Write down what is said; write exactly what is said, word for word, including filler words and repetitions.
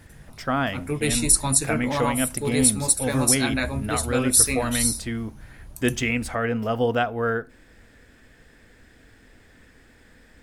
trying, today she is considered coming, showing up to games, overweight, not really performing singers. to the James Harden level that we're